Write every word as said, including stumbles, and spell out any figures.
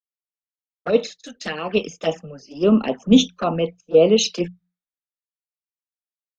Heutzutage ist das Museum als nicht kommerzielle Stiftung